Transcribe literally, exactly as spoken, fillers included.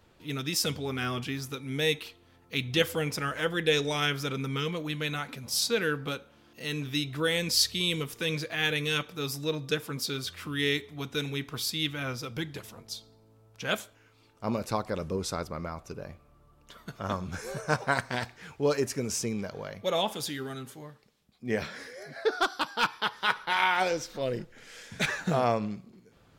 you know, these simple analogies that make a difference in our everyday lives that in the moment we may not consider, but in the grand scheme of things adding up, those little differences create what then we perceive as a big difference. Jeff? I'm going to talk out of both sides of my mouth today. Um, well, it's going to seem that way. What office are you running for? Yeah. That's funny. Um,